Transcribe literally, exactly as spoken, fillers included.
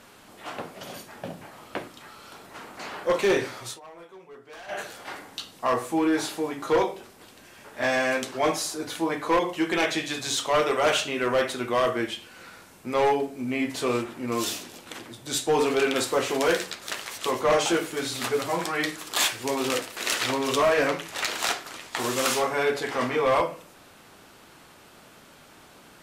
Okay, assalamu alaikum, we're back. Our food is fully cooked, and once it's fully cooked, you can actually just discard the ration eater right to the garbage. No need to, you know, dispose of it in a special way. So Kashif is a bit hungry, as well as, as well as I am. So we're going to go ahead and take our meal out.